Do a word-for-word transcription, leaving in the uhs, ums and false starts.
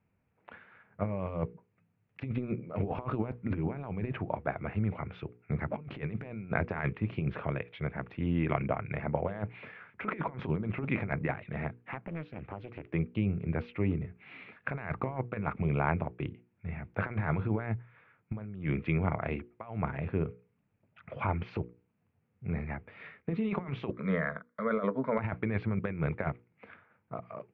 เอ่อจริงๆหัวข้อคือว่าหรือว่าเราไม่ได้ถูกออกแบบมาให้มีความสุขนะครับคนเขียนนี่เป็นอาจารย์ที่ King's College นะครับที่ลอนดอนนะครับบอกว่าธุรกิจความสุขนี่เป็นธุรกิจขนาดใหญ่นะฮะ Happiness and Positive Thinking Industry เนี่ยขนาดก็เป็นหลักหมื่นล้านต่อปีนะครับแต่คำถามก็คือว่ามันมีอยู่จริงๆเปล่าไอ้เป้าหมายคือความสุขนะครับในที่นี้ความสุขเนี่ยเวลาเราพูดคำว่า happiness มันเป็นเหมือนกับ